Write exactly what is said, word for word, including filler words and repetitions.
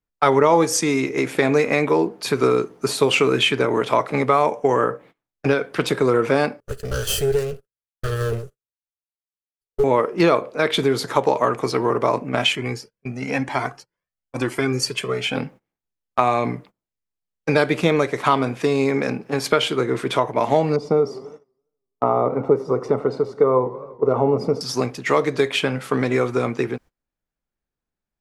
I would always see a family angle to the, the social issue that we're talking about, or in a particular event. Like a mass shooting. Um, or, you know, actually there's a couple of articles I wrote about mass shootings and the impact of their family situation. Um, and that became like a common theme, and, and especially like if we talk about homelessness, uh, in places like San Francisco, where the homelessness is linked to drug addiction for many of them. They've been